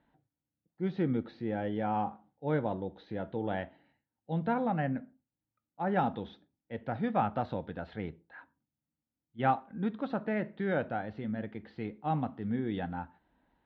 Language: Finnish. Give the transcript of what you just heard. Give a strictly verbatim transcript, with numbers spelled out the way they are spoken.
kysymyksiä ja oivalluksia tulee. On tällainen ajatus, että hyvä taso pitäisi riittää. Ja nyt kun sä teet työtä esimerkiksi ammattimyyjänä,